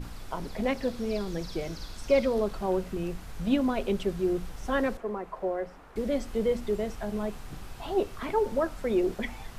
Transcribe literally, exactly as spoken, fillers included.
um, connect with me on LinkedIn, schedule a call with me, view my interview, sign up for my course, do this, do this, do this. I'm like, hey, I don't work for you.